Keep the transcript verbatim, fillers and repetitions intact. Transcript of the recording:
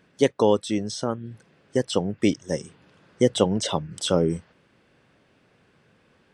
一個轉身，一種別離，一種沉醉